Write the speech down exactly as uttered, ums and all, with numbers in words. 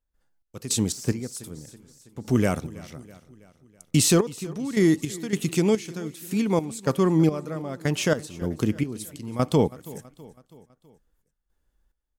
вот этими средствами популярно лежат. И «Сиротки бури» историки кино считают фильмом, с которым мелодрама окончательно укрепилась в кинематографе.